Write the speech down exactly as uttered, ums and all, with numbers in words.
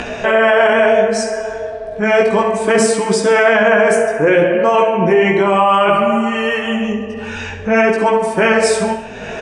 Et confessus est, et non negavit, et confessus